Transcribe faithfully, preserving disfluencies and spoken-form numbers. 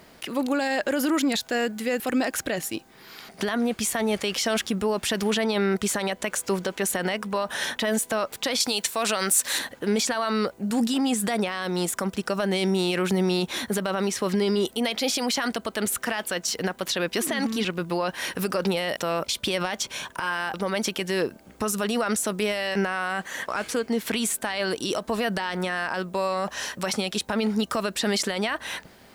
W ogóle rozróżniasz te dwie formy ekspresji? Dla mnie pisanie tej książki było przedłużeniem pisania tekstów do piosenek, bo często wcześniej tworząc myślałam długimi zdaniami, skomplikowanymi, różnymi zabawami słownymi i najczęściej musiałam to potem skracać na potrzeby piosenki, mm. żeby było wygodnie to śpiewać, a w momencie, kiedy pozwoliłam sobie na absolutny freestyle i opowiadania albo właśnie jakieś pamiętnikowe przemyślenia,